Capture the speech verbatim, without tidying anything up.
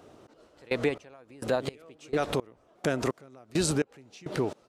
Trebuie acela viz dat explicit. Pentru că la vizul de principiu